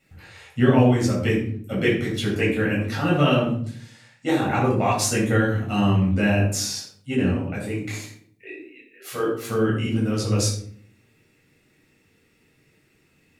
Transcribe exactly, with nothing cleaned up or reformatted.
You're always a big a big picture thinker and kind of a yeah out of the box thinker. Um, that you know, I think for for even those of us